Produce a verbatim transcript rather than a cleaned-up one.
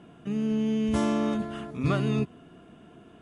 มัน